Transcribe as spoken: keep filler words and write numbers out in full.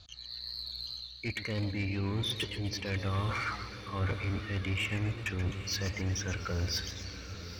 It can be used instead of or in addition to setting circles.